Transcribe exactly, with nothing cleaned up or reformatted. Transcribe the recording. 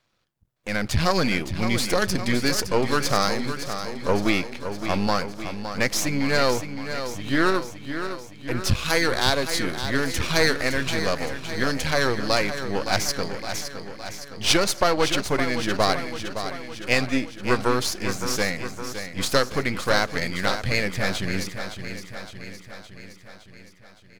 And I'm telling you, when you start to do this over time, a week, a month, next thing you know, your entire attitude, your entire energy level, your entire life will escalate just by what you're putting into your body. And the reverse is the same. You start putting crap in, you're not paying attention.